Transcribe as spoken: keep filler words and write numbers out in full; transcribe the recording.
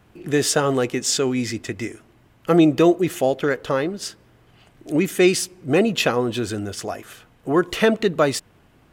this sound like it's so easy to do. I mean, don't we falter at times? We face many challenges in this life. We're tempted by